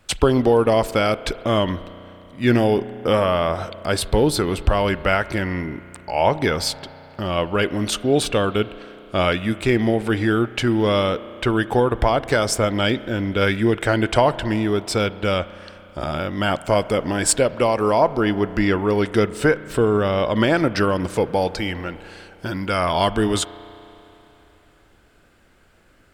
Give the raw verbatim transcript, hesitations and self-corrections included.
springboard off that, um, you know, uh, I suppose it was probably back in August, uh, right when school started. Uh, you came over here to uh, to record a podcast that night, and uh, you had kind of talked to me. You had said uh, uh, Matt thought that my stepdaughter Aubrey would be a really good fit for uh, a manager on the football team, and and uh, Aubrey was